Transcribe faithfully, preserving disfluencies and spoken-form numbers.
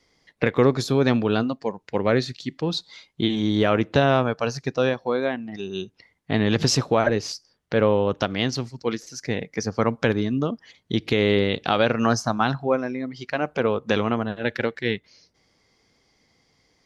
Recuerdo que estuvo deambulando por, por varios equipos y ahorita me parece que todavía juega en el, en el F C Juárez, pero también son futbolistas que, que se fueron perdiendo y que, a ver, no está mal jugar en la Liga Mexicana, pero de alguna manera creo que